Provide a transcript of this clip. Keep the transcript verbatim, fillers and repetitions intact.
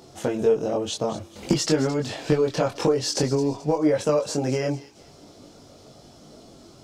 find out that I was starting. Easter Road, really tough place to go. What were your thoughts in the game?